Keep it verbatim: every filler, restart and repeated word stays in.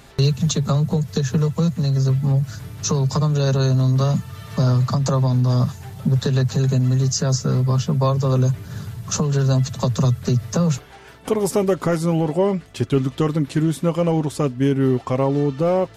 Экинчи Гонконгто эле коюп негизи бул ошол Кадамжай районунда контрабанда бүт эле келген милициясы башы бардыгы эле ошол жерден путка турат дейт да. Кыргызстанда казинолорго чет элдиктердин кирүүсүнө гана уруксат берүү каралууда.